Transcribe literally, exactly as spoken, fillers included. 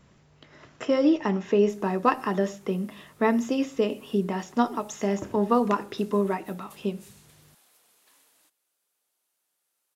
Clearly unfazed by what others think, Ramsay said he does not obsess over what people write about him.